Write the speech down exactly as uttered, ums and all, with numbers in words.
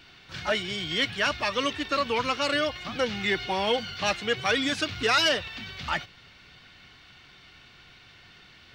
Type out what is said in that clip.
ये क्या पागलों की तरह दौड़ लगा रहे हो? नंगे पाँव, हाथ में फाइल, ये सब क्या है?